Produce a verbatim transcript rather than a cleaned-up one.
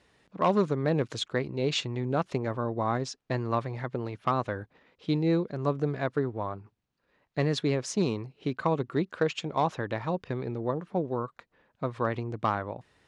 But although the men of this great nation knew nothing of our wise and loving Heavenly Father, He knew and loved them every one. And as we have seen, He called a Greek Christian author to help Him in the wonderful work of writing the Bible.